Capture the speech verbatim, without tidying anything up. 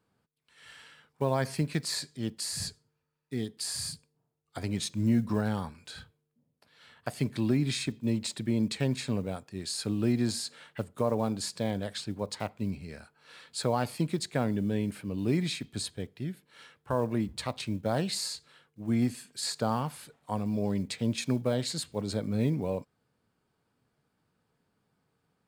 Well, I think it's it's it's I think it's new ground. I think leadership needs to be intentional about this. So leaders have got to understand actually what's happening here. So I think it's going to mean, from a leadership perspective, probably touching base with staff on a more intentional basis. What does that mean? Well,